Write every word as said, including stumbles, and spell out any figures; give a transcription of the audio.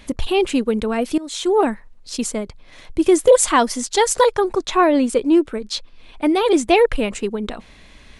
The pantry window, I feel sure, she said, because this house is just like Uncle Charlie's at Newbridge, and that is their pantry window.